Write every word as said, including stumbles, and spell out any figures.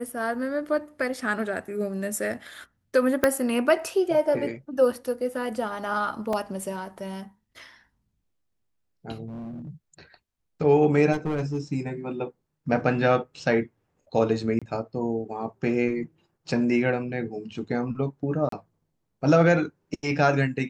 साथ में मैं बहुत परेशान हो जाती हूँ घूमने से। तो मुझे पसंद नहीं है, बट ठीक है, ओके। कभी कभी दोस्तों के साथ जाना बहुत मजे आते हैं। तो मेरा तो ऐसा सीन है कि मतलब मैं पंजाब साइड कॉलेज में ही था, तो वहाँ पे चंडीगढ़ हमने घूम चुके हैं हम लोग पूरा। मतलब अगर एक आध घंटे